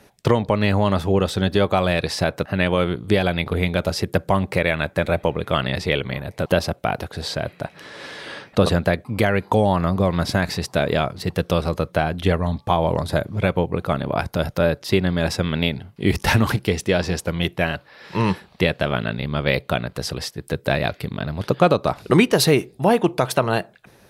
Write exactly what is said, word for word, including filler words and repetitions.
Trump on niin huonossa huudossa nyt joka leirissä, että hän ei voi vielä niin kuin hinkata sitten pankkeria näiden republikaanien silmiin, että tässä päätöksessä, että tosiaan tämä Gary Cohn on Goldman Sachsista ja sitten toisaalta tämä Jerome Powell on se republikaanivaihtoehto, että siinä mielessä mä niin yhtään oikeasti asiasta mitään mm. tietävänä, niin mä veikkaan, että se olisi sitten tämä jälkimmäinen, mutta katsotaan. No mitä se, vaikuttaako tämmöinen